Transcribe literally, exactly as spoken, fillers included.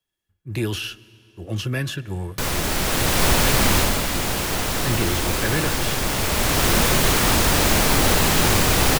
Deels door onze mensen, door en deels door vrijwilligers.